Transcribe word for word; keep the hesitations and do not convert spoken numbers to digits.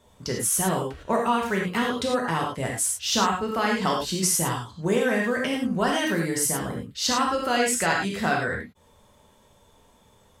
To sew or offering outdoor outfits, Shopify helps you sell wherever and whatever you're selling. Shopify's got you covered.